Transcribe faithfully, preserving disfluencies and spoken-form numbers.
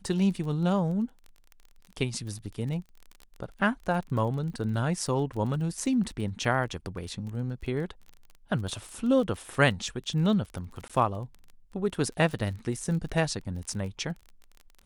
to leave you alone," Katy was beginning, but at that moment a nice old woman who seemed to be in charge of the waiting room appeared, and with a flood of French which none of them could follow, but which was evidently sympathetic in its nature,